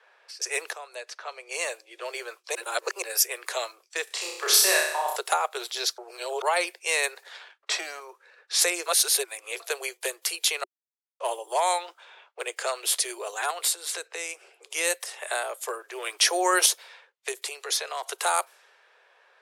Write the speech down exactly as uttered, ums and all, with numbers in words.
This is income that's coming in. You don't even think I'm looking at it as income. fifteen percent off the top is just, you know, right in to save us anything. Anything we've been teaching all along when it comes to allowances that they get uh, for doing chores, fifteen percent off the top.